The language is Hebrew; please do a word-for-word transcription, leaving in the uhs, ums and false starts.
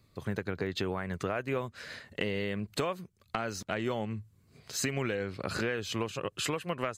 תוכנית הכלכלית של וויינט רדיו. טוב, אז היום, שימו לב, אחרי שלוש מאות